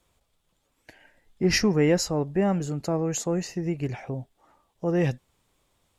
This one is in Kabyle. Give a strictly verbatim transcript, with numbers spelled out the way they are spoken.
Icuba-yas Ṛebbi amzun d taḍuṣayt ideg ileḥḥu.